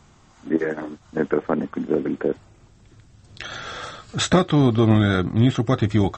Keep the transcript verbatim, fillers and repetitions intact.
e persoane cu dizabilități. Statul, domnule ministru, poate fi o